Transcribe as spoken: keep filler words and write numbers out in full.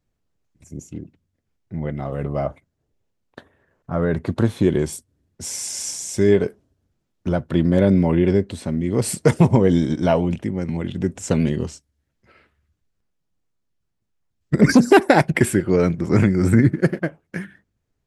Sí, sí. Bueno, a ver, va. A ver, ¿qué prefieres? ¿Ser la primera en morir de tus amigos o el- la última en morir de tus amigos? Que se jodan tus amigos, sí.